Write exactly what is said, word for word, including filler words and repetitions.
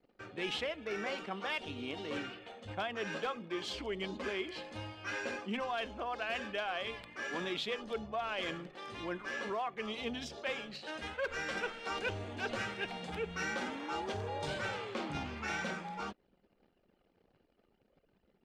They said they may come back again. They kind of dug this swinging place. You know, I thought I'd die when they said goodbye and went rocking into space.